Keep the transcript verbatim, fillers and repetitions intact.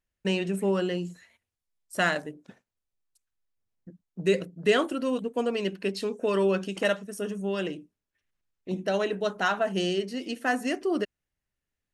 meio de vôlei, sabe? De, dentro do, do condomínio, porque tinha um coroa aqui que era professor de vôlei. Então ele botava a rede e fazia tudo.